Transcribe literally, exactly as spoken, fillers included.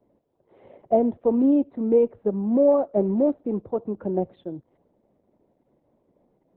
And for me to make the more and most important connection